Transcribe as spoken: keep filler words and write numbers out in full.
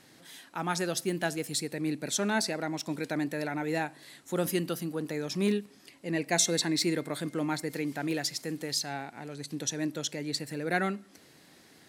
a más de doscientas diecisiete mil personas. Si hablamos concretamente de la Navidad, fueron ciento cincuenta y dos mil. En el caso de San Isidro, por ejemplo, más de treinta mil asistentes a, a los distintos eventos que allí se celebraron.